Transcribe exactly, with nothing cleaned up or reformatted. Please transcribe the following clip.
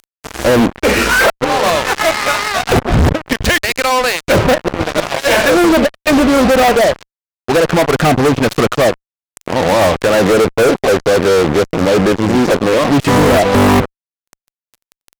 And take it all in. We gotta come up with a compilation that's for the club. Oh wow, can I get it first? Like, like, uh, get my business, like, we should do that.